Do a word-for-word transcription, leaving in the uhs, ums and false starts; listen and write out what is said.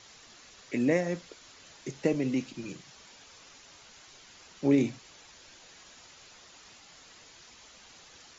اللاعب الثامن ليك مين وليه؟